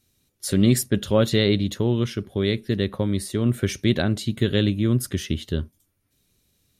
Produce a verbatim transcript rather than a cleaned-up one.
Zunächst betreute er editorische Projekte der Kommission für spätantike Religionsgeschichte.